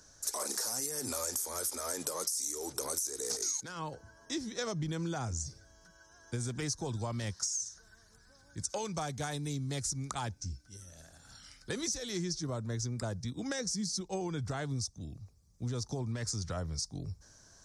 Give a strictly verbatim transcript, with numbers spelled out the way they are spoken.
on Kaya nine five nine dot co dot za. Now, if you've ever been in Mlazi, there's a place called Guamex. It's owned by a guy named Max Mqadi. Yeah. Let me tell you a history about Max Mqadi. Max used to own a driving school, which was called Max's Driving School.